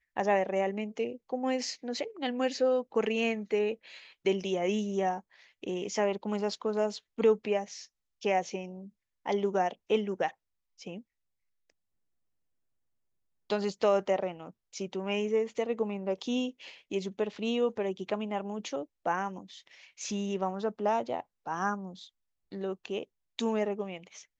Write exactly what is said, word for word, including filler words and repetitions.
a saber realmente cómo es, no sé, un almuerzo corriente del día a día, eh, saber cómo esas cosas propias que hacen al lugar el lugar, ¿sí? Entonces, todo terreno. Si tú me dices, te recomiendo aquí y es súper frío, pero hay que caminar mucho, vamos. Si vamos a playa, vamos. Lo que tú me recomiendes.